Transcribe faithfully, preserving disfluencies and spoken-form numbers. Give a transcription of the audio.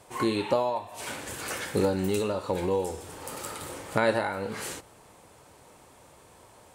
kỳ to, gần như là khổng lồ. Hai tháng